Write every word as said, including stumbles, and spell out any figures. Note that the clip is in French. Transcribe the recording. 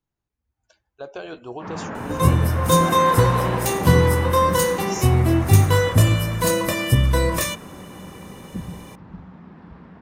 La période de rotation